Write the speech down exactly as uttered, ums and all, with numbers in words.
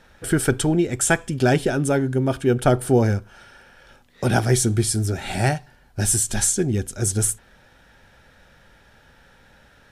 für Fatoni exakt die gleiche Ansage gemacht wie am Tag vorher. Und da war ich so ein bisschen so, hä? Was ist das denn jetzt? Also das